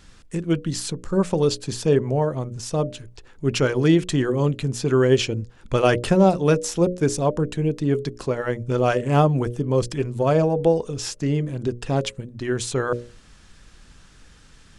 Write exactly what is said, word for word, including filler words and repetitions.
It would be superfluous to say more on the subject, which I leave to your own consideration, but I cannot let slip this opportunity of declaring that I am, with the most inviolable esteem and attachment, dear sir,